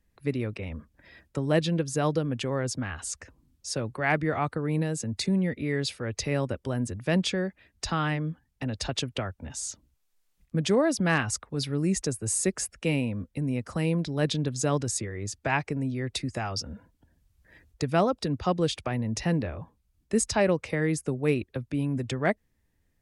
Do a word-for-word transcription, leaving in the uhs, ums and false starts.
video game, The Legend of Zelda Majora's Mask. So grab your ocarinas and tune your ears for a tale that blends adventure, time, and a touch of darkness. Majora's Mask was released as the sixth game in the acclaimed Legend of Zelda series back in the year two thousand. Developed and published by Nintendo, this title carries the weight of being the direct